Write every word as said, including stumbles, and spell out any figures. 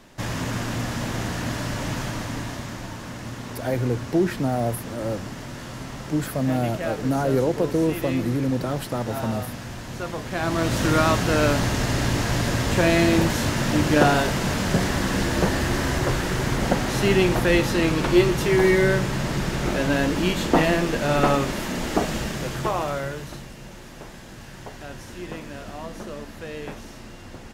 Eigenlijk push naar uh, push van uh, naar Europa toe, van jullie moeten afstappen vanaf. Uh, several cameras throughout the trains. You've got seating facing interior, and then each end of the cars have seating that also face